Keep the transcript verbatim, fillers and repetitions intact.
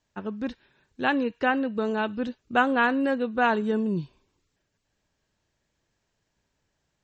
Agbir lani kan gbang abir bangan na gbal yemni